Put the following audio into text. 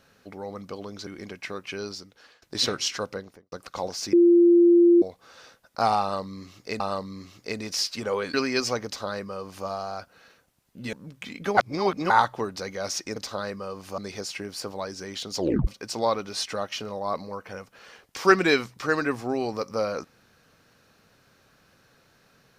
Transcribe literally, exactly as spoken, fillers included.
old Roman buildings into churches, and they start stripping things like the Colosseum. Um, and, um, and it's, you know, it really is like a time of, uh, you know, going, going backwards, I guess, in a time of um, the history of civilization. It's a, lot of, it's a lot of destruction and a lot more kind of primitive, primitive rule that the